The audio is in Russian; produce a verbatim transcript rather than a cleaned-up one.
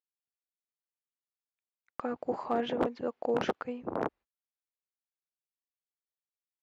как ухаживать за кошкой